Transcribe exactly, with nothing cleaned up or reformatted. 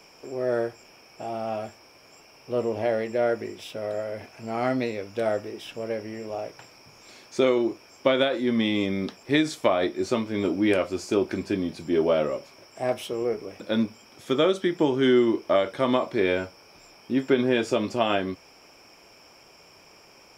were uh, little hairy derbies, or an army of derbies, whatever you like. So by that you mean his fight is something that we have to still continue to be aware of? Absolutely. And for those people who uh, come up here, you've been here some time,